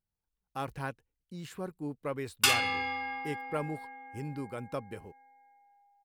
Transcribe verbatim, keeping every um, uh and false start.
अर्थात् ईश्वरको प्रवेशद्वार हो, एक प्रमुख हिन्दू गन्तव्य हो।